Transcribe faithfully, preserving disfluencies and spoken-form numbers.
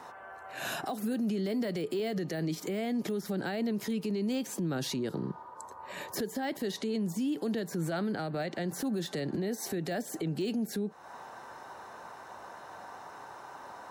Auch würden die Länder der Erde dann nicht endlos von einem Krieg in den nächsten marschieren. Zurzeit verstehen sie unter Zusammenarbeit ein Zugeständnis, für das im Gegenzug